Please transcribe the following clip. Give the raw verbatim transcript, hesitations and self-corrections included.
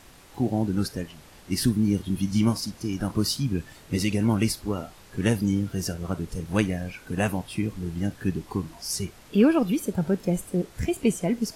courant de nostalgie, des souvenirs d'une vie d'immensité et d'impossible, mais également l'espoir que l'avenir réservera de tels voyages, que l'aventure ne vient que de commencer. Et aujourd'hui, c'est un podcast très spécial puisque